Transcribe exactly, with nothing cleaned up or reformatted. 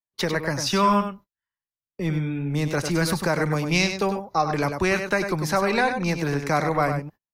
escuchar la canción, eh, mientras iba en su carro en movimiento, abre la puerta y comienza a bailar mientras el carro va en,